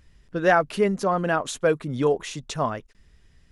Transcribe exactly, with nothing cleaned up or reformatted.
but they have Kent I'm an outspoken Yorkshire type.